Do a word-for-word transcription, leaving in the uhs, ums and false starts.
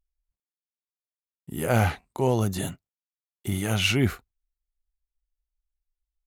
Я голоден, и я жив.